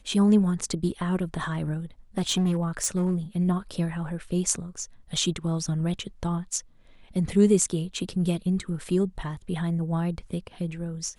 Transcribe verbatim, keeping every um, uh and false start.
She only wants to be out of the high road, that she may walk slowly and not care how her face looks as she dwells on wretched thoughts. And through this gate she can get into a field path behind the wide, thick hedgerows.